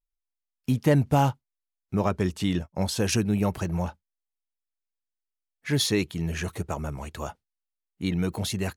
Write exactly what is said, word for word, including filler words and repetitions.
« Il t'aime pas », me rappelle-t-il en s'agenouillant près de moi. Je sais qu'il ne jure que par maman et toi. Il me considère